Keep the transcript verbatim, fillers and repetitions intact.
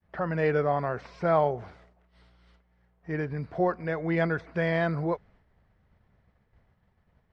terminated on ourselves. It is important that we understand what